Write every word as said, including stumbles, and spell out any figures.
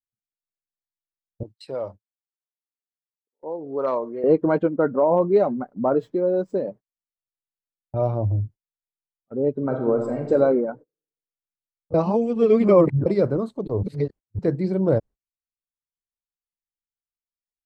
अच्छा। वो बुरा हो गया, एक मैच उनका ड्रॉ हो गया मै- बारिश की वजह से। हाँ हाँ हाँ। और एक मैच वो ऐसे ही चला गया। हाँ वो तो लोग ही डर ही आते हैं ना उसको तो। तैतीस रन में है।